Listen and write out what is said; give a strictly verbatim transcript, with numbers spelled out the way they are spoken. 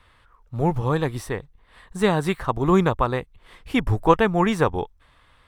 মোৰ ভয় লাগিছে যে আজি খাবলৈ নাপালে সি ভোকতে মৰি যাব।